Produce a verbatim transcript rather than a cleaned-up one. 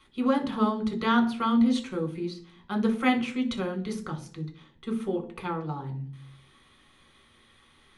He went home to dance round his trophies, and the French returned disgusted to Fort Caroline.